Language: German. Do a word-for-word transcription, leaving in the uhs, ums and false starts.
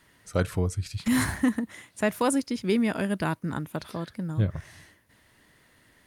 Seid vorsichtig. Seid vorsichtig, wem ihr eure Daten anvertraut, genau. Ja.